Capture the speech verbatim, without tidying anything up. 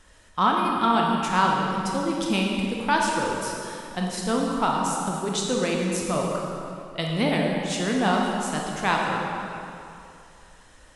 On and on he travelled until he came to the crossroads, and the stone cross of which the raven spoke, and there, sure enough, sat the traveller.